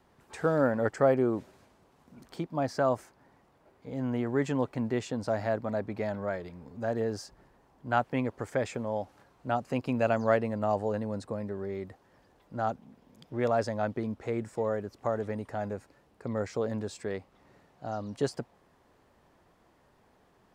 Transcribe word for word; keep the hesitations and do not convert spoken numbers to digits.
turn or try to keep myself in the original conditions I had when I began writing. That is, not being a professional, not thinking that I'm writing a novel anyone's going to read, not realizing I'm being paid for it, it's part of any kind of commercial industry. Um, just to